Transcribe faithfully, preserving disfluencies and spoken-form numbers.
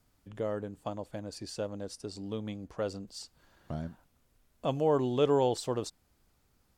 Midgard in Final Fantasy seven, it's this looming presence. Right. A more literal sort of